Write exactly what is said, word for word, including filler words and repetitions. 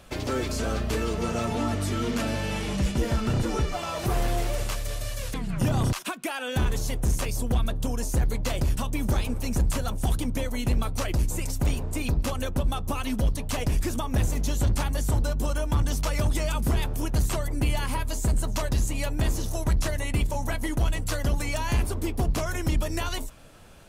Bricks up, build what I want to make. Yeah, I'ma do it my way. Yo, I got a lot of shit to say, so I'ma do this every day. I'll be writing things until I'm fucking buried in my grave. Six feet deep under, but my body won't decay, cause my messages are timeless, so they'll put them on display. Oh yeah, I rap with a certainty, I have a sense of urgency, a message for eternity, for everyone internally. I had some people burning me, but now they